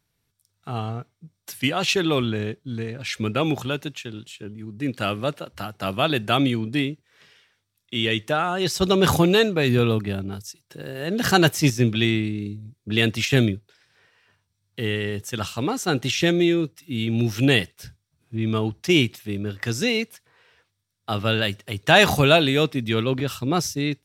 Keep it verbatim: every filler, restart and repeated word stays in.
התביעה שלו להשמדה מוחלטת של, של יהודים, תאווה לדם יהודי, היא הייתה היסוד המכונן באידיאולוגיה הנאצית. אין לך נאציזם בלי, בלי אנטישמיות. אצל החמאס האנטישמיות היא מובנית, והיא מהותית והיא מרכזית, אבל הייתה יכולה להיות אידיאולוגיה חמאסית